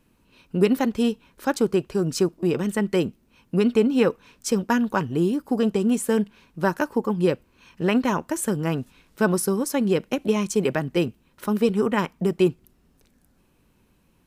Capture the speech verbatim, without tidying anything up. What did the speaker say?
Nguyễn Văn Thi, Phó Chủ tịch Thường trực Ủy ban nhân dân tỉnh, Nguyễn Tiến Hiệu, Trưởng ban Quản lý Khu Kinh tế Nghi Sơn và các khu công nghiệp, lãnh đạo các sở ngành và một số doanh nghiệp ép đê i trên địa bàn tỉnh. Phóng viên Hữu Đại đưa tin.